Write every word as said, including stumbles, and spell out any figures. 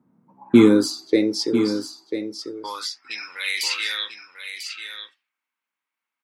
Use pencils. Use pencils. Was in racial. In racial.